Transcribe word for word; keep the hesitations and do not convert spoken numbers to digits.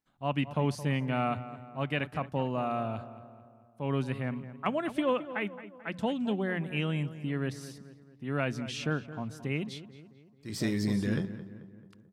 I'll be posting, uh, I'll get a couple uh, photos of him. I wonder if he'll, I, I told him to wear an Alien Theorist Theorizing shirt on stage. Did you say he was going to do it?